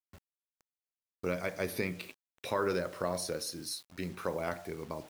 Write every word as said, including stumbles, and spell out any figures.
But I, I think part of that process is being proactive about